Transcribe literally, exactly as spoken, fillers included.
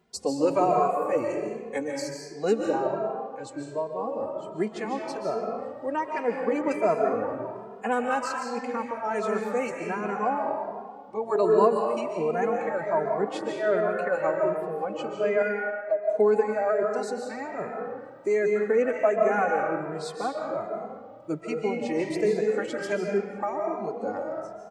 It's to live out our faith, and it's lived out as we love others. Reach out to them. We're not going to agree with everyone. And I'm not saying we compromise our faith, not at all. But we're to love people, and I don't care how rich they are, I don't care how influential they are, how poor they are, it doesn't matter. They are created by God, and we respect them. The people in James' day, the Christians, had a big problem with that.